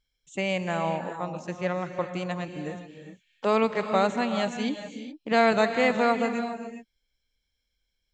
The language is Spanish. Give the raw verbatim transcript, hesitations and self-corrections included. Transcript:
cena o cuando se cierran las cortinas, ¿me entendés? Todo lo que pasan y así. Y la verdad que fue bastante